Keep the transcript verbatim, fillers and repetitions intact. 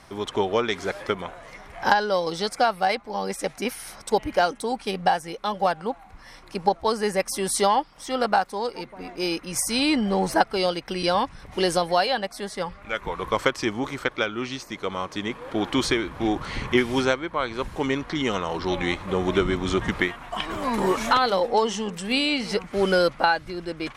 Votre rôle exactement? Alors, je travaille pour un réceptif, Tropical Tour, qui est basé en Guadeloupe, qui propose des excursions sur le bateau et, et ici, nous accueillons les clients pour les envoyer en excursion. D'accord, donc en fait, c'est vous qui faites la logistique en Martinique pour tous ces... Pour... Et vous avez par exemple combien de clients là aujourd'hui dont vous devez vous occuper? Alors aujourd'hui, pour ne pas dire de bêtises,